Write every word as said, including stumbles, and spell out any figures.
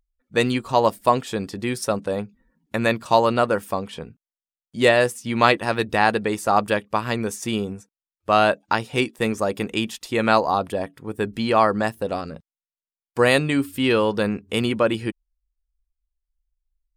Then you call a function to do something, and then call another function. Yes, you might have a database object behind the scenes, but I hate things like an H T M L object with a B R method on it. Brand new field, and anybody who